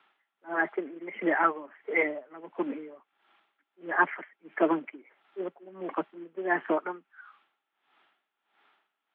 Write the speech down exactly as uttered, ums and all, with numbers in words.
labaatan iyo lixdii agost ee laba kun iyo iyo afar iyo tobankii sida kuma muuqato muddadaas oo dhan